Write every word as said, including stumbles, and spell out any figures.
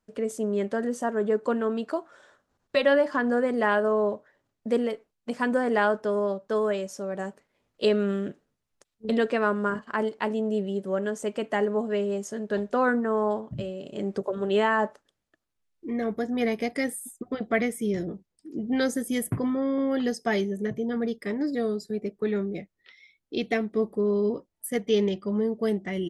crecimiento, al desarrollo económico, pero dejando de lado, de dejando de lado todo, todo eso, ¿verdad? Em, en lo que va más al, al individuo. No sé qué tal vos ves eso en tu entorno, eh, en tu comunidad. No, pues mira que acá es muy parecido. No sé si es como los países latinoamericanos, yo soy de Colombia y tampoco se tiene como en cuenta el,